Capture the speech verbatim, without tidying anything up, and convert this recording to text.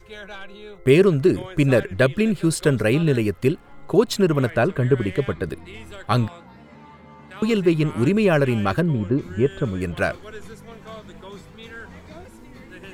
பேருந்து பின்னர் Dublin Houston ரயில் நிலையத்தில் கோச் நிறுவனத்தால் கண்டுபிடிக்கப்பட்டது. அங்கு ரயில்வேயின் உரிமையாளரின் மகன் மீது ஏற்ற முயன்றார்.